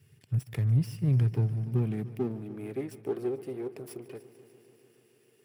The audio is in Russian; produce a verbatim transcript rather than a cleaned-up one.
Власти комиссии готовы в более полной мере использовать ее консультативные